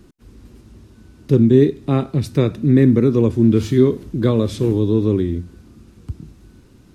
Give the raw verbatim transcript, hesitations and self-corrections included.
També ha estat membre de la Fundació Gala-Salvador Dalí.